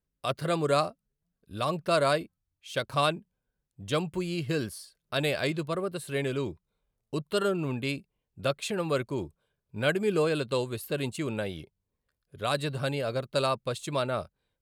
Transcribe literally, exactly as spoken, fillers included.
Atharamura, Longtharai, Shakhan, Jampui hills అనే ఐదు పర్వత శ్రేణులు ఉత్తరం నుండి దక్షిణం వరకు నడిమి లోయలతో విస్తరించి ఉన్నాయి, రాజధాని అగర్తలా పశ్చిమాన